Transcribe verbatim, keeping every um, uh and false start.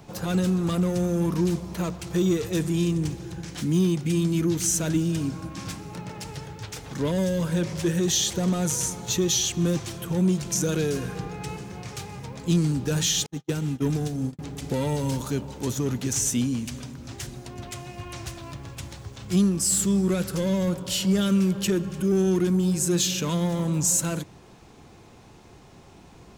تن منو رو تپه اوین میبینی رو صلیب، راه بهشتم از چشم تو میگذره، این دشت گندم و باغ بزرگ سیب. این صورت ها کیان که دور میز شام سر